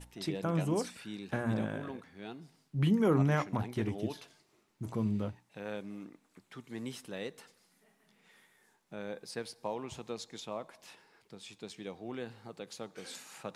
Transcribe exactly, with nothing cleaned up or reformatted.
gerçekten zor. Ee, bilmiyorum ne yapmak gerekir bu konuda. Tut mir nicht leid. Selbst Paulus hat das gesagt, dass ich das wiederhole, hat er gesagt, das